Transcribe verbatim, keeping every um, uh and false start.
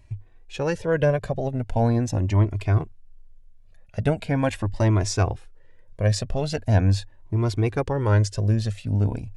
Shall I throw down a couple of Napoleons on joint account? I don't care much for play myself, but I suppose at Ems we must make up our minds to lose a few louis,